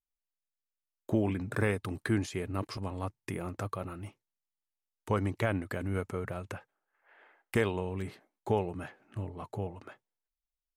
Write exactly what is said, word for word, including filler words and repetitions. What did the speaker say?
Kuulin Reetun kynsien napsuvan lattiaan takanani. Poimin kännykän yöpöydältä. Kello oli kolme nolla kolme.